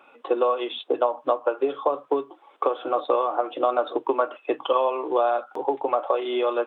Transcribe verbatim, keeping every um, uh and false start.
اطلاع اجتناب ناپذیر خواهد بود. کارشناسان همچنان از حکومت فدرال و حکومت‌های ایالتی